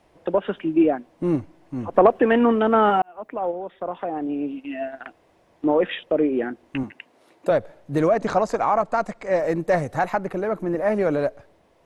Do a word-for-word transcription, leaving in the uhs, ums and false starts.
كنت باصص لدي يعني. امم طلبت منه ان انا اطلع وهو الصراحه يعني ما وقفش طريقي يعني. امم طيب دلوقتي خلاص الاعاره بتاعتك انتهت، هل حد كلمك من الاهلي ولا لا؟